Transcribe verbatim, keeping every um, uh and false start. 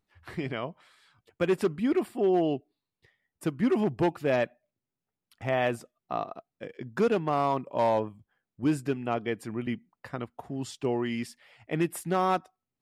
you know. But it's a beautiful, it's a beautiful book that has uh, a good amount of wisdom nuggets and really kind of cool stories. And it's not,